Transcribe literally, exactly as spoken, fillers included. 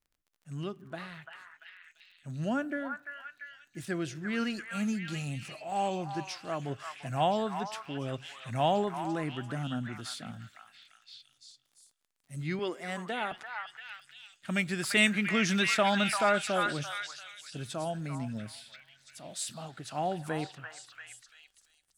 and look back and wonder if there was really any gain for all of the trouble and all of the toil and all of the labor done under the sun. And you will end up coming to the same conclusion that Solomon starts out with, that it's all meaningless. It's all smoke. It's all vapor.